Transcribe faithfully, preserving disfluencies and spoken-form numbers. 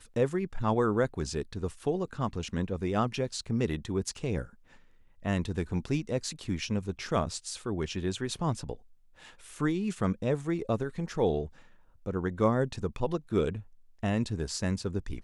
every power requisite to the full accomplishment of the objects committed to its care, and to the complete execution of the trusts for which it is responsible, free from every other control but a regard to the public good and to the sense of the people.